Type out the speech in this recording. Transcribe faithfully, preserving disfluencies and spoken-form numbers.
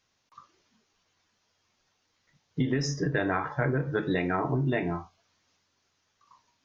Die Liste der Nachteile wird länger und länger.